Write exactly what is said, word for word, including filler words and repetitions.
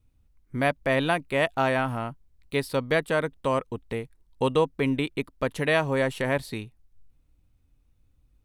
ਮੈਂ ਪਹਿਲਾਂ ਕਹਿ ਆਇਆ ਹਾਂ ਕਿ ਸੱਭਿਆਚਾਰਕ ਤੌਰ ਉੱਤੇ ਉਦੋਂ ਪਿੰਡੀ ਇਕ ਪਛੜਿਆ ਹੋਇਆ ਸ਼ਹਿਰ ਸੀ.